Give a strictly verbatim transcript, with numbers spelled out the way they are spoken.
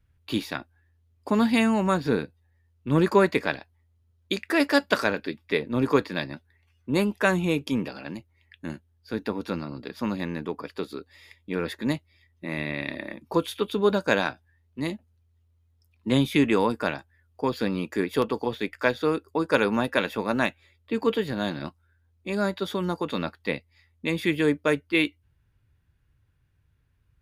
T さん。この辺をまず乗り越えてから。一回勝ったからといって乗り越えてないのよ。年間平均だからね。うん。そういったことなので、その辺ね、どっか一つよろしくね。えー、コツとツボだから、ね。練習量多いから、コースに行く、ショートコース行く回数多いから上手いからしょうがない。ということじゃないのよ。意外とそんなことなくて、練習場いっぱい行って、